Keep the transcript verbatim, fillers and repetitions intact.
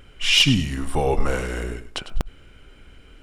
She vomit.